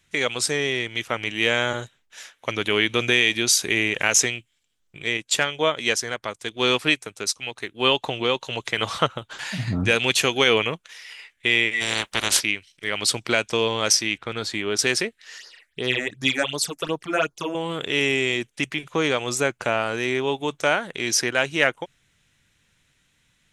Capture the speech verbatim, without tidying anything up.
Digamos, eh, mi familia, cuando yo voy donde ellos, eh, hacen eh, changua y hacen aparte huevo frito. Entonces, como que huevo con huevo, como que no, Ajá. ya es mucho huevo, ¿no? Eh, pero sí, digamos, un plato así conocido es ese. Eh, digamos, otro plato eh, típico, digamos, de acá de Bogotá es el ajiaco.